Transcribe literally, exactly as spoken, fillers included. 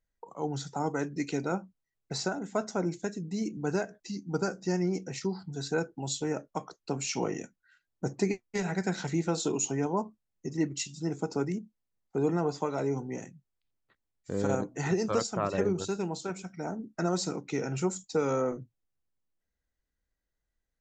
او مسلسلات عربي قد كده. بس انا الفتره اللي فاتت دي بدات بدات يعني اشوف مسلسلات مصريه اكتر شويه. بتجي الحاجات الخفيفه القصيره دي اللي بتشدني الفتره دي، فدول انا بتفرج عليهم يعني. آه، فهل انت اتفرجت اصلا على بتحب ايه المسلسلات بس؟ المصريه بشكل عام؟ انا مثلا اوكي، انا شفت